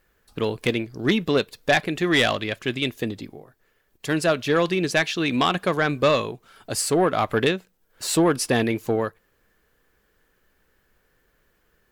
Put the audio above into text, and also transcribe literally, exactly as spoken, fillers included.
getting re-blipped back into reality after the Infinity War. Turns out Geraldine is actually Monica Rambeau, a sword operative, sword standing for